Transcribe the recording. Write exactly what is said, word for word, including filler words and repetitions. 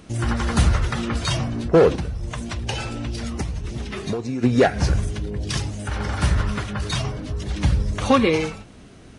بول. مدیریت. پل